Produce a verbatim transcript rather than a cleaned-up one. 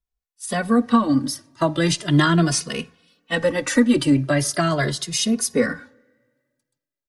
Several poems, published anonymously, have been attributed by scholars to Shakespeare.